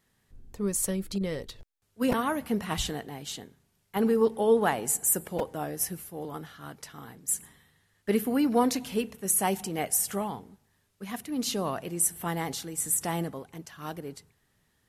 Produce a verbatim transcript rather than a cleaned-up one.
through a safety net. We are a compassionate nation, and we will always support those who fall on hard times. But if we want to keep the safety net strong, we have to ensure it is financially sustainable and targeted.